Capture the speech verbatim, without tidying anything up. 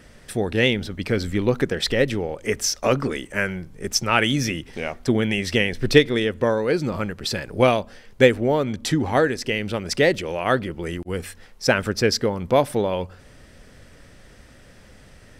four games, but because if you look at their schedule, it's ugly and it's not easy yeah. to win these games, particularly if Burrow isn't one hundred percent. Well, they've won the two hardest games on the schedule, arguably, with San Francisco and Buffalo.